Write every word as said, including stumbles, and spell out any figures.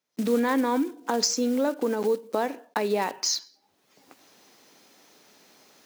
Donà nom al cingle conegut per aiats.